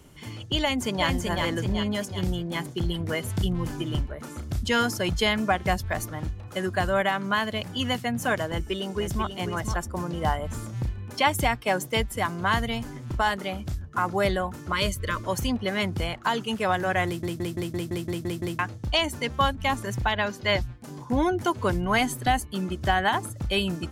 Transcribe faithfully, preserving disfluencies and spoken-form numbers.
y la enseñanza, la enseñanza de los niños y niñas bilingües y multilingües. Yo soy Jen Vargas Pressman, educadora, madre y defensora del bilingüismo, bilingüismo en nuestras comunidades. Ya sea que usted sea madre, padre, abuelo, maestra o simplemente alguien que valora el este podcast es para usted. Junto con nuestras invitadas e invitados,